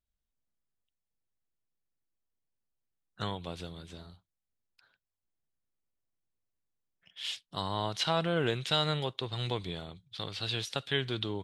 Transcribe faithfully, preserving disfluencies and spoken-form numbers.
어, 맞아, 맞아. 아, 차를 렌트하는 것도 방법이야. 그래서 사실 스타필드도